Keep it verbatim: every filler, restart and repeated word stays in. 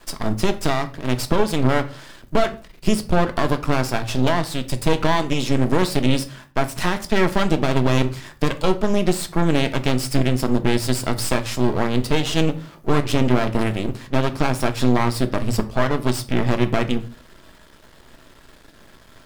on TikTok and exposing her, but he's part of a class action lawsuit to take on these universities, that's taxpayer funded by the way, that openly discriminate against students on the basis of sexual orientation or gender identity. Now the class action lawsuit that he's a part of was spearheaded by the